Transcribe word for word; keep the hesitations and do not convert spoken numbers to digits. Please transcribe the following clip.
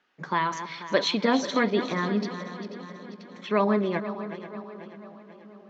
class, but she does toward the end throw in the